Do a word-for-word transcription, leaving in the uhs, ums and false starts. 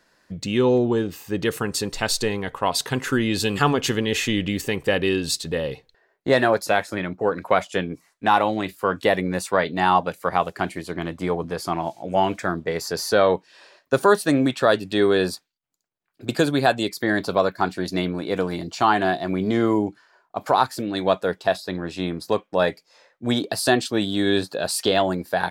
deal with the difference in testing across countries? And how much of an issue do you think that is today? Yeah, no, it's actually an important question, not only for getting this right now, but for how the countries are going to deal with this on a long-term basis. So the first thing we tried to do is, because we had the experience of other countries, namely Italy and China, and we knew approximately what their testing regimes looked like, we essentially used a scaling factor